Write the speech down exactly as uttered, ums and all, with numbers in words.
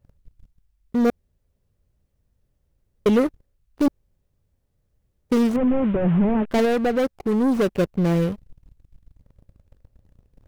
শিলজনীৰ দেহৰ আকাৰৰ বাবে কোনো জেকেট নাই।